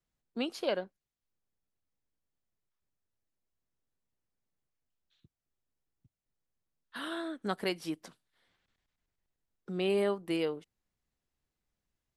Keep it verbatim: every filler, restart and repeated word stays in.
Mentira. Ah, não acredito. Meu Deus.